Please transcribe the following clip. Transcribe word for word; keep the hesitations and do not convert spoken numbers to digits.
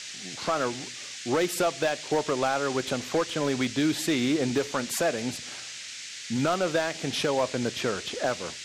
trying to race up that corporate ladder, which unfortunately we do see in different settings, none of that can show up in the church, ever.